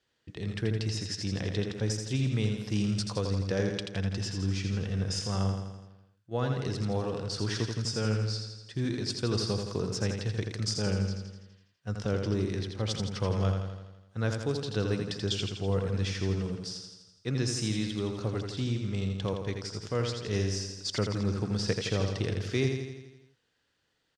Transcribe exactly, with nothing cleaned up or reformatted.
in twenty sixteen identifies three main themes causing doubt and disillusionment in Islam. One is moral and social concerns, two is philosophical and scientific concerns, and thirdly is personal trauma, and I've posted a link to this report in the show notes. In this series we'll cover three main topics. The first is struggling with homosexuality and faith.